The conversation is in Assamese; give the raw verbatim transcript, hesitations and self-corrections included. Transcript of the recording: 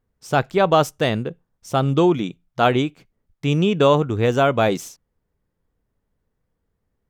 চাকিয়া বাছ ষ্টেণ্ড, চান্দৌলি, তাৰিখ তিনি দহ দুহেজাৰ বাইছ